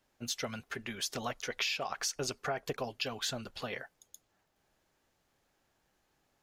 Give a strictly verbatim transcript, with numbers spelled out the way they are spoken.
instrument produced electric shocks as a practical joke on the player.